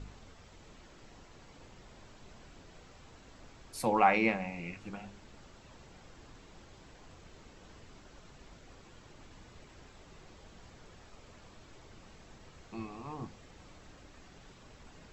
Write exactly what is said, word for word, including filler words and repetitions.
โซลไลท์อะไรใช่ไหมอืม